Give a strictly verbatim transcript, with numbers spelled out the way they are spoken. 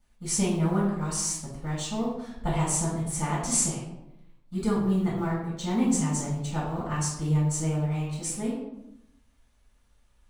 You say no one crosses the threshold, but has something sad to say. You don't mean that Margaret Jennings has any trouble? Asked the young sailor anxiously.